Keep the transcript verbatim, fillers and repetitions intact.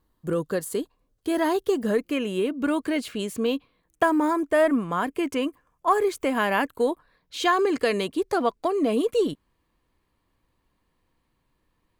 Broker سے کرایے کے گھر کے لیے بروکریج فیس میں تمام تر مارکیٹنگ اور اشتہارات کو شامل کرنے کی توقع نہیں تھی۔